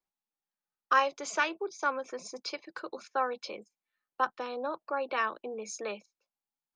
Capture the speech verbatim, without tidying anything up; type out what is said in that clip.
I have disabled some of the certificate authorities, but they are not greyed out in this list.